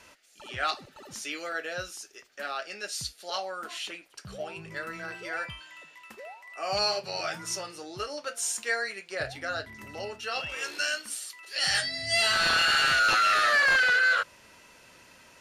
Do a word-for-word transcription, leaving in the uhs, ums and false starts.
Yep, see where it is? Uh, in this flower-shaped coin area here. Oh boy, this one's a little bit scary to get. You gotta low jump and then spin!